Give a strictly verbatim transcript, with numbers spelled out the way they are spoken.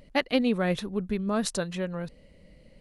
At any rate, it would be most ungenerous.